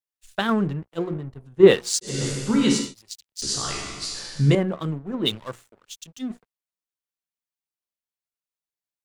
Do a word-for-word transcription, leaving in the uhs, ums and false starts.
found an element of this in the freest existing societies. Men unwilling are forced to do things.